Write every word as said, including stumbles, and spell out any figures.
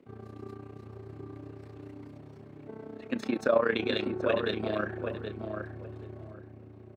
As you can see, it's already getting quite a bit more, quite a bit more.